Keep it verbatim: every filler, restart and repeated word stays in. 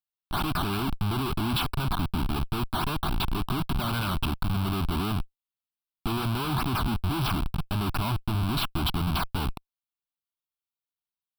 Critically, middle-aged country people make seconds to think about an object in the middle of the room. They are noiselessly busy, and they talk in whispers when they speak.